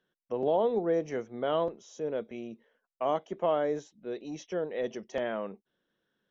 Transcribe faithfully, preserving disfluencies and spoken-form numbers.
The long ridge of Mount Sunapee occupies the eastern edge of town.